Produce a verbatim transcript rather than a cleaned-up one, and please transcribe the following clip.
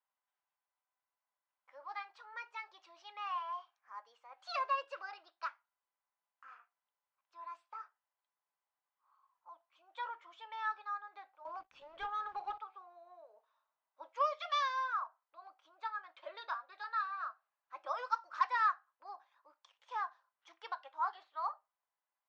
그보단 총 맞지 않게 조심해. 어디서 튀어나올지 모르니까. 아, 쫄았어? 어, 진짜로 조심해야 하긴 하는데 너무 긴장하는 것 같아서. 어, 조심해! 너무 긴장하면 될 일도 안 되잖아. 아, 여유 갖고 가자. 뭐, 어, 키키야 죽기밖에 더 하겠어?